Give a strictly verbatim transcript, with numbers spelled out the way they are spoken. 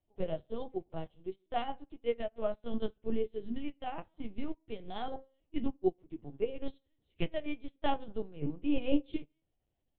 Operação por parte do Estado, que teve a atuação das polícias militar, civil, penal e do Corpo de Bombeiros, Secretaria de Estado do Meio Ambiente,